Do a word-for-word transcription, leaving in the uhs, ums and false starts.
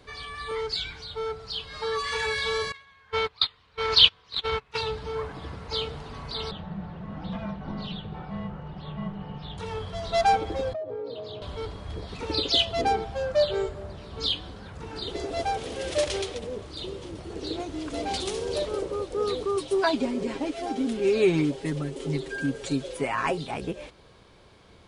Ai, ai, ai, ai, ai, ai, ai, ai, ai, ai, ai, ai, ai, ai,